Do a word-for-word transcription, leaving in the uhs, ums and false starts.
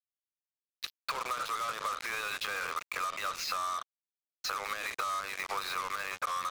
torna a giocare partite del genere, perché la piazza se lo merita, i tifosi se lo meritano.